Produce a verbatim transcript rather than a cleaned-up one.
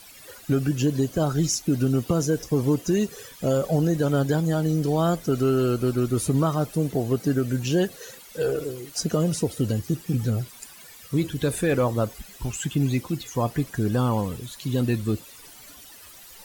Le budget de l'État risque de ne pas être voté. Euh, on est dans la dernière ligne droite de, de, de, de ce marathon pour voter le budget. Euh, c'est quand même source d'inquiétude. Oui, tout à fait. Alors, bah, pour ceux qui nous écoutent, il faut rappeler que là, ce qui vient d'être voté,